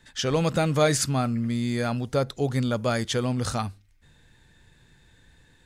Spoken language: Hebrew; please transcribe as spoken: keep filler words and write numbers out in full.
שלום מתן וייסמן מעמותת עוגן לבית, שלום לך.